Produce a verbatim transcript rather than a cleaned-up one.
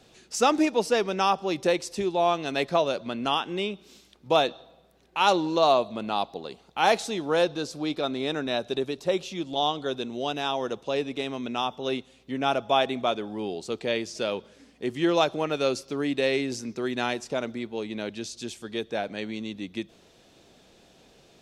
Some people say Monopoly takes too long, and they call it monotony, but I love Monopoly. I actually read this week on the internet that if it takes you longer than one hour to play the game of Monopoly, you're not abiding by the rules, okay? So if you're like one of those three days and three nights kind of people, you know, just, just forget that. Maybe you need to get